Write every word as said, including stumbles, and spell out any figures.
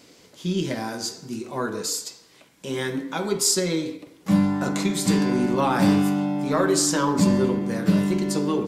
He has the artist, and I would say acoustically live, the artist sounds a little better. I think it's a little